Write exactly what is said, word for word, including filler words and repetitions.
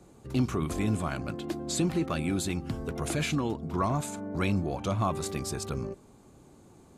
improve the environment simply by using the professional Graf rainwater harvesting system.